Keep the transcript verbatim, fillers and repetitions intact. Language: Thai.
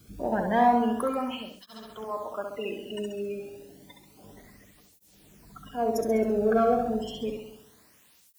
ก่อนหน้านี้ก็ยังเห็นทำตัวปกติดีใครจะไปรู้แล้วว่าเขาคิด